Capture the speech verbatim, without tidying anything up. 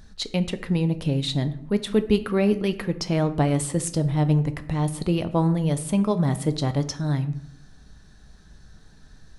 intercommunication, which would be greatly curtailed by a system having the capacity of only a single message at a time.